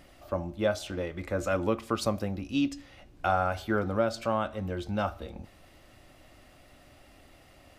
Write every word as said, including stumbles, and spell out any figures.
from yesterday because I looked for something to eat uh, here in the restaurant and there's nothing.